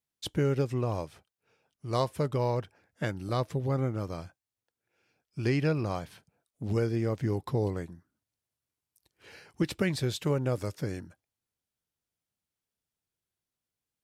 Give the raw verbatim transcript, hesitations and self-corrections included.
spirit of love, love for God and love for one another. Lead a life worthy of your calling. Which brings us to another theme.